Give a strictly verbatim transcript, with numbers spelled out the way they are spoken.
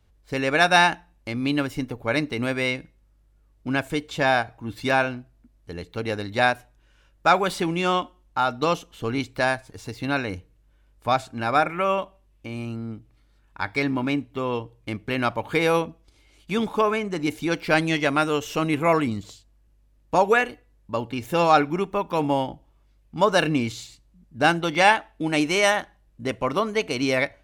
Celebrada en mil novecientos cuarenta y nueve, una fecha crucial de la historia del jazz, Powell se unió a dos solistas excepcionales, Fats Navarro, en aquel momento en pleno apogeo, y un joven de dieciocho años llamado Sonny Rollins. Powell bautizó al grupo como Modernists, dando ya una idea de por dónde quería